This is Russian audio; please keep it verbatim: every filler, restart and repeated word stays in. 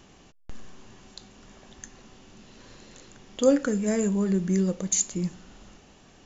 только я его любила почти